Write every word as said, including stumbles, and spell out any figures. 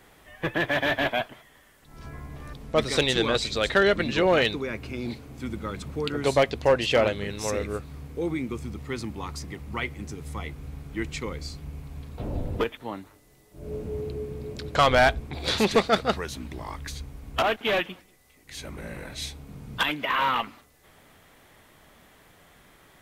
About to send you the message like, hurry up and join. The way I came through the guards' quarters. Or go back to party shot. I mean, whatever. Or we can go through the prison blocks and get right into the fight. Your choice. Which one? Combat. Stick to the prison blocks. Okay, okay. Kick some ass. I'm down.